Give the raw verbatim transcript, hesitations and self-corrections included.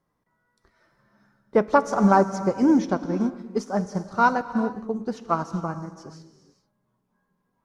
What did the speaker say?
Der Platz am Leipziger Innenstadtring ist ein zentraler Knotenpunkt des Straßenbahnnetzes.